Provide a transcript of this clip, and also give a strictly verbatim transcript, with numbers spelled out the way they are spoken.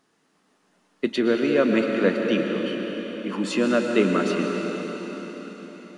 Echeverría mezcla estilos y fusiona temas científicos.